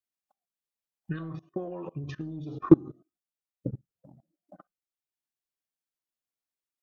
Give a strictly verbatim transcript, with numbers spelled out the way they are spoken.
and fall into the pool.